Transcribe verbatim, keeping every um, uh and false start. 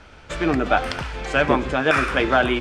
Spin on the back. So everyone, everyone's played rally.